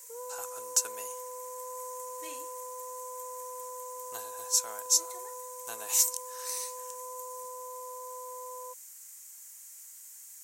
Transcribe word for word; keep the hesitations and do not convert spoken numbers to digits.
happened to me. Me? No, no, it's alright. It's not. No, no.